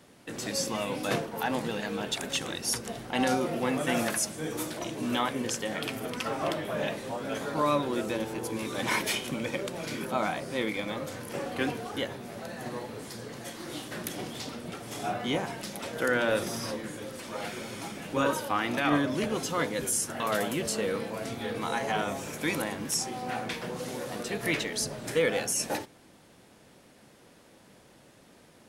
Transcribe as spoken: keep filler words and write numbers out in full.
Too slow, but I don't really have much of a choice. I know one thing that's not in this deck that probably benefits me by not being there. Alright, there we go, man. Good? Yeah. Yeah. After, uh, well, let's find out. Your legal targets are you two. I have three lands and two creatures. There it is.